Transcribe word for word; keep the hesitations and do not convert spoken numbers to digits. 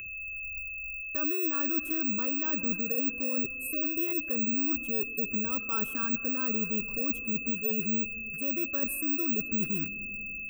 तमिलनाडु च मायिलादुथुरई कोल सेम्बियन कंदियूर च इक नवपाषाण कल्हाड़ी दी खोज कीती गेई ही जेह्दे पर सिंधु लिपि ही।